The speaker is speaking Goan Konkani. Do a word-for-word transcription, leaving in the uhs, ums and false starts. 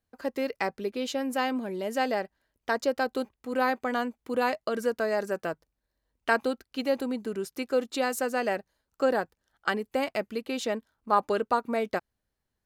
त्या खातीर एप्लिकेशन जाय म्हणलें जाल्यार ताचे तातूंत पुरायपणान पुराय अर्ज तयार जातात. तातूंत कितें तुमी दुरुस्ती करची आसा जाल्यार करात आनी तें एप्लिकेशन वापरपाक मेळटा.